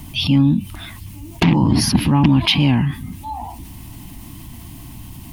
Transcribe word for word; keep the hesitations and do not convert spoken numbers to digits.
lifting balls from a chair.